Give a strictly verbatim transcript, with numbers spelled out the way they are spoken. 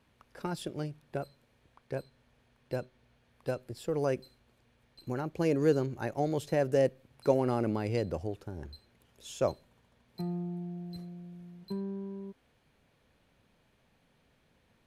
constantly, dup, dup, dup, dup. It's sort of like when I'm playing rhythm, I almost have that going on in my head the whole time. So.